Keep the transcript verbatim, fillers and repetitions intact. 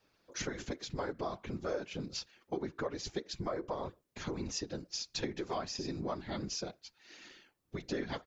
True fixed mobile convergence, what we've got is fixed mobile coincidence, two devices in one handset. We do have